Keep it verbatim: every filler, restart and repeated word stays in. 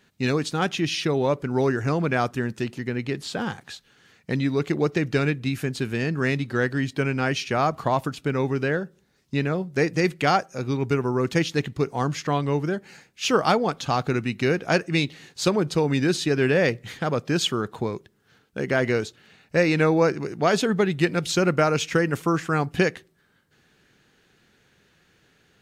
You know, it's not just show up and roll your helmet out there and think you're going to get sacks. And you look at what they've done at defensive end. Randy Gregory's done a nice job. Crawford's been over there. You know, they, they've got a little bit of a rotation. They could put Armstrong over there. Sure, I want Taco to be good. I, I mean, someone told me this the other day. How about this for a quote? That guy goes, hey, you know what? Why is everybody getting upset about us trading a first-round pick?